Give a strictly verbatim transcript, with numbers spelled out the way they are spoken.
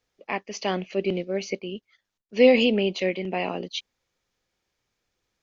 at the Stanford University, where he majored in biology.